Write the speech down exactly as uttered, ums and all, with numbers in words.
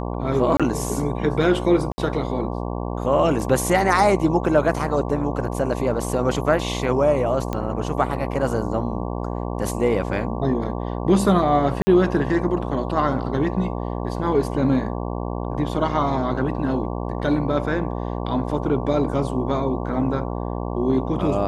ايوه خالص. ما بتحبهاش خالص انت شكلك خالص. خالص، بس يعني عادي، ممكن لو جت حاجه قدامي ممكن اتسلى فيها، بس ما بشوفهاش هوايه اصلا، انا بشوفها حاجه كده زي نظام تسليه، فاهم؟ ايوه ايوه، بص انا في روايه تاريخيه كده برضه قراتها عجبتني، اسمها واسلامان. دي بصراحه عجبتني قوي، بتتكلم بقى فاهم عن فتره بقى الغزو بقى والكلام ده، وكتب